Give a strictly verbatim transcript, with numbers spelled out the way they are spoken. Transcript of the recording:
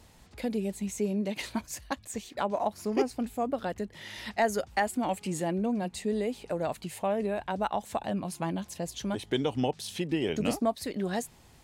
Könnt ihr jetzt nicht sehen, der Klaus hat sich aber auch sowas von vorbereitet. Also erstmal auf die Sendung natürlich oder auf die Folge, aber auch vor allem aufs Weihnachtsfest schon mal. Ich bin doch Mops Fidel, Du ne? bist Mops Fidel. Du hast